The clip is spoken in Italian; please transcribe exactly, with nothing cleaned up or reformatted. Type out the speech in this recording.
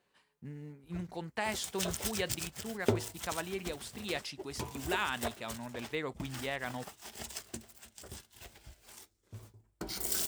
in un contesto in cui addirittura questi cavalieri austriaci, questi ulani, che a onor del vero quindi erano